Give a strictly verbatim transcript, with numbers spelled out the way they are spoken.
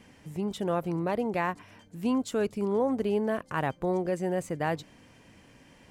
vinte e nove em Maringá, vinte e oito em Londrina, Arapongas e na cidade